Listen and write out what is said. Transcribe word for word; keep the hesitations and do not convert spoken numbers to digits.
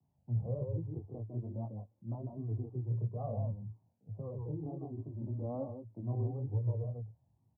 And her picture says something about making the decision to go. So if he made the decision to go, then all we would have it.